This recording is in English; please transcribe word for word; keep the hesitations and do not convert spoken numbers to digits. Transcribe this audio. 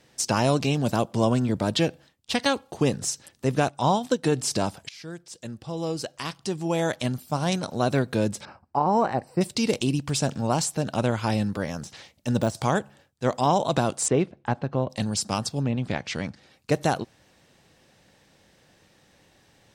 Style game without blowing your budget? Check out Quince. They've got all the good stuff, shirts and polos, activewear, and fine leather goods, all at fifty to eighty percent less than other high-end brands. And the best part? They're all about safe, ethical, and responsible manufacturing. Get that